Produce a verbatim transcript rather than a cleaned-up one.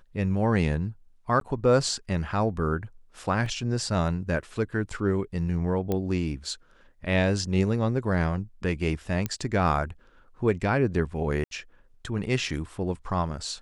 In Morian, arquebus and halberd flashed in the sun that flickered through innumerable leaves, as, kneeling on the ground, they gave thanks to God, who had guided their voyage to an issue full of promise.